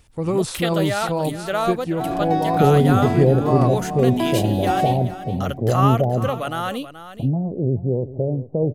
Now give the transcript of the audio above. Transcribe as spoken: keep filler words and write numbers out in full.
मुख्यतया इन्द्रावत्युपत्यकायाम् उपोष्णदेशीयानि अर्धार्द्रवनानि